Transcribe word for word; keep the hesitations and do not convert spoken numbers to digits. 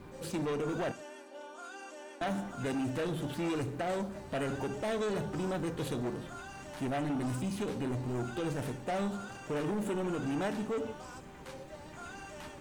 silvo agropecuario. De administrar un subsidio del Estado para el copago de las primas de estos seguros, que van en beneficio de los productores afectados por algún fenómeno climático